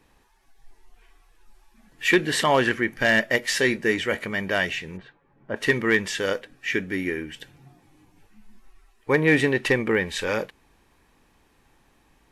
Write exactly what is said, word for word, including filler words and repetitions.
Should the size of repair exceed these recommendations, a timber insert should be used. When using a timber insert,